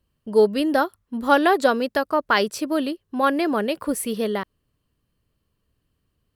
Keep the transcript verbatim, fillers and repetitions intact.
ଗୋବିନ୍ଦ ଭଲ ଜମିତକ ପାଇଛି ବୋଲି ମନେ ମନେ ଖୁସି ହେଲା ।